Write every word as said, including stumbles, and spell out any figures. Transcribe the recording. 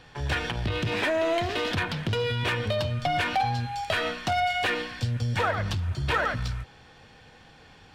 Hey. Break, break.